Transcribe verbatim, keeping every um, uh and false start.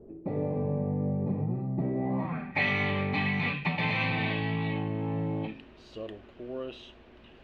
Subtle chorus.